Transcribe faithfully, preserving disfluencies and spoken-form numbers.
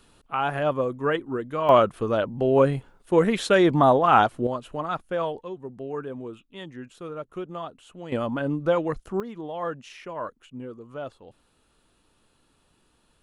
I have a great regard for that boy, for he saved my life once when I fell overboard and was injured so that I could not swim, and there were three large sharks near the vessel.